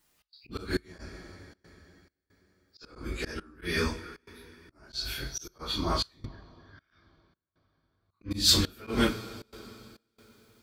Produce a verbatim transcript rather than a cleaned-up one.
look again. So we get a real nice effect of masking. We need some development.